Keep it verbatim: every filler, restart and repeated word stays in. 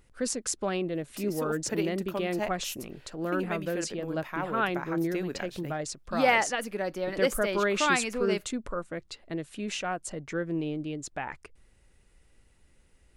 Chris explained in a few words and then began context. questioning to learn how those he had left behind were nearly taken by surprise. Yeah, that's a good idea. And at their this preparations stage, proved too perfect, and a few shots had driven the Indians back.